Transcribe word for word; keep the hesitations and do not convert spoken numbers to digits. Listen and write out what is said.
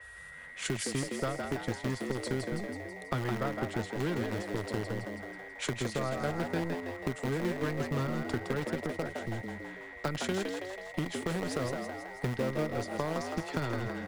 Should seek that which is useful to him, I mean that which is really useful to him, should desire everything which really brings man to greater perfection, and should, each for himself, endeavour as far as he can